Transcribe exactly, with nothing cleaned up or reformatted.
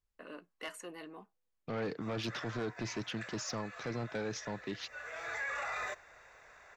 euh, personnellement. Oui, moi je trouve que c'est une question très intéressante. Et